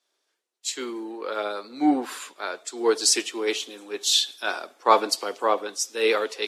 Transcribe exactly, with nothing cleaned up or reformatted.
to uh, move uh, towards a situation in which, uh, province by province, they are taking